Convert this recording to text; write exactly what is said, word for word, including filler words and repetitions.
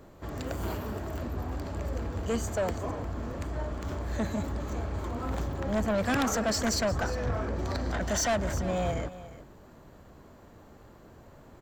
ゲスト皆様いかがお過ごしでしょうか。私はですね